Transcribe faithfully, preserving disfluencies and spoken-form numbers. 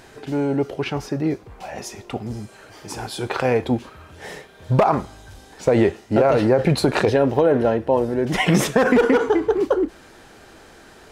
Le, le prochain C D, ouais, c'est Tourmi, c'est un secret et tout. Bam! Ça y est, il n'y a, a plus de secret. J'ai un problème, j'arrive pas à enlever le texte.